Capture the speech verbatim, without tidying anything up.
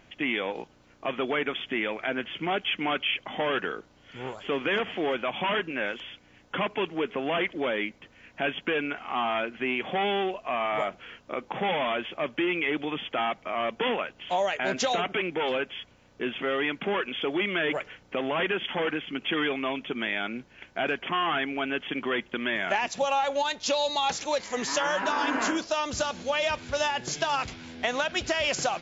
steel, of the weight of steel, and it's much, much harder. Right. So therefore, the hardness, coupled with the lightweight, has been uh, the whole uh, right. uh, cause of being able to stop uh, bullets. All right. And well, Joe, stopping bullets is very important. So we make right. the lightest, hardest material known to man at a time when it's in great demand. That's what I want, Joel Moskowitz from Ceradyne. Two thumbs up, way up for that stock. And let me tell you something.